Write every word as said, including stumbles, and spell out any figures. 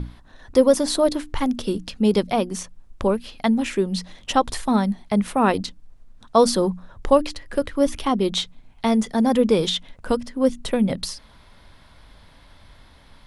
There was a sort of pancake made of eggs, pork, and mushrooms chopped fine and fried. Also, pork cooked with cabbage, and another dish cooked with turnips.